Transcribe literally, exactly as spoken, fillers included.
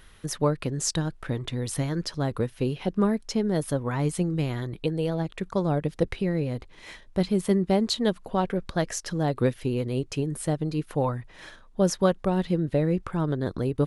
His work in stock printers and telegraphy had marked him as a rising man in the electrical art of the period, but his invention of quadruplex telegraphy in eighteen seventy-four was what brought him very prominently before